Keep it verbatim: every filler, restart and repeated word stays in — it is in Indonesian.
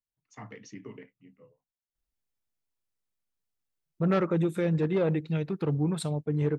sampai di situ deh gitu. Benar Kak Juven, jadi adiknya itu terbunuh sama penyihir